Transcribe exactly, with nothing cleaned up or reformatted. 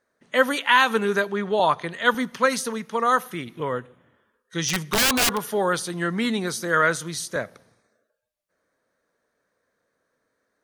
every avenue that we walk and every place that we put our feet, Lord, because you've gone there before us and you're meeting us there as we step.